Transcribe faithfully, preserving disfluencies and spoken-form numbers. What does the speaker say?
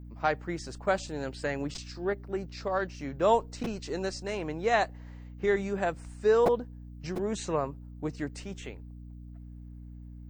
The high priest is questioning them, saying, "We strictly charge you, don't teach in this name, and yet here you have filled Jerusalem with your teaching."